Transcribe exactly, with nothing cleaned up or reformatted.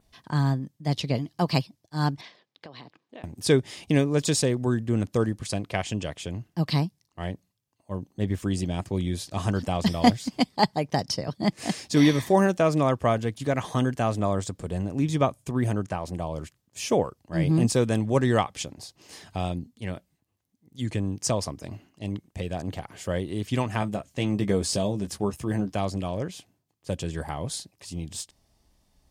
uh, that you're getting. Okay. Um, go ahead. Yeah. So, you know, let's just say we're doing a thirty percent cash injection. Okay. Right. Or maybe for easy math, we'll use one hundred thousand dollars. I like that too. So you have a four hundred thousand dollars project. You got one hundred thousand dollars to put in. That leaves you about three hundred thousand dollars short, right? Mm-hmm. And so then what are your options? Um, you know, you can sell something and pay that in cash, right? If you don't have that thing to go sell that's worth three hundred thousand dollars, such as your house, because you need to